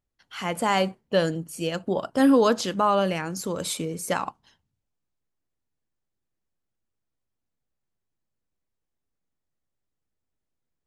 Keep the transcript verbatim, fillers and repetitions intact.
还在等结果，但是我只报了两所学校。